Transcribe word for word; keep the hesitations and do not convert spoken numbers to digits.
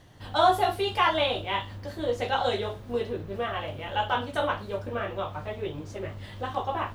เออเซลฟี่กันอะไรอย่างเงี้ยก็คือฉันก็เออยกมือถือขึ้นมาอะไรอย่างเงี้ยแล้วตอนที่จังหวะที่ยกขึ้นมานึกออกปะก็อยู่อย่างนี้ใช่ไหมแล้วเขาก็แบบ